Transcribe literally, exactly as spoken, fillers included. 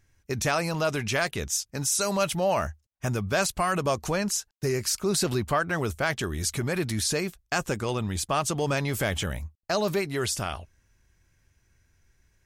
Italian leather jackets, and so much more. And the best part about Quince, they exclusively partner with factories committed to safe, ethical, and responsible manufacturing. Elevate your style.